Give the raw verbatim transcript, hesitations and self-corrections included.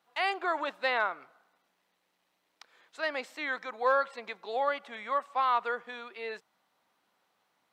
anger with them, so they may see your good works and give glory to your Father who is